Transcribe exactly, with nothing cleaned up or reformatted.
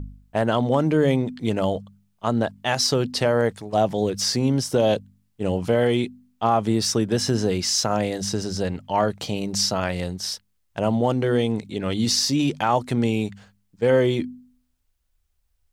And I'm wondering, you know, on the esoteric level, it seems that, you know, very obviously this is a science, this is an arcane science. And I'm wondering, you know, you see alchemy very